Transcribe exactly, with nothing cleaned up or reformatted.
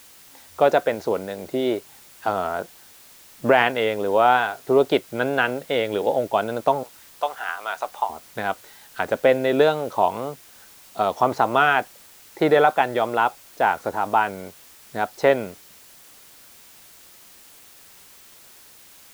ก็จะเป็นส่วนหนึ่งที่แบรนด์เองหรือว่าธุรกิจนั้นๆเองหรือว่าองค์กรนั้นต้องต้องหามาซัพพอร์ตนะครับอาจจะเป็นในเรื่องของเอ่อความสามารถที่ได้รับการยอมรับจากสถาบันนะครับเช่น